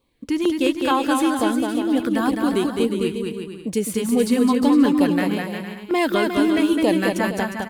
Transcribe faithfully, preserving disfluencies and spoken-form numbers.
Tree کے کاغذی کام کی مقدار کو دیکھتے ہوئے جسے مجھے مکمل کرنا ہے، میں غلطی نہیں کرنا چاہتا۔